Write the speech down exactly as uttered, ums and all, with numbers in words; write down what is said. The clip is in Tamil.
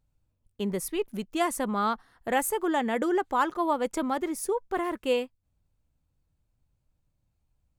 இந்த ஸ்வீட் வித்தியாசமா, ரசகுல்லா நடுவுல பால்கோவா வெச்ச மாதிரி சூப்பரா இருக்கே...